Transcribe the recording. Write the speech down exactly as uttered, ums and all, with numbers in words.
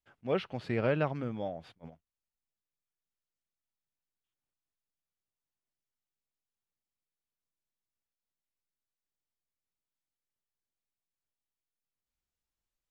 Moi, je conseillerais l'armement en ce moment.